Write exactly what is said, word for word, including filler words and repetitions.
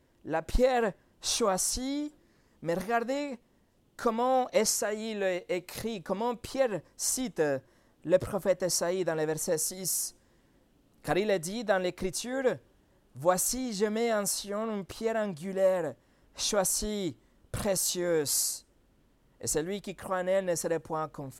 la pierre choisie, mais regardez comment Esaïe l'écrit, comment Pierre cite le prophète Esaïe dans le verset six. Car il est dit dans l'Écriture, « Voici, je mets en Sion une pierre angulaire, choisie, précieuse. Et celui qui croit en elle ne serait point confus. »